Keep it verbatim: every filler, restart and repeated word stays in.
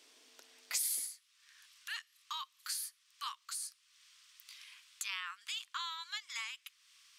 X, b-ox, box. Down the arm and leg,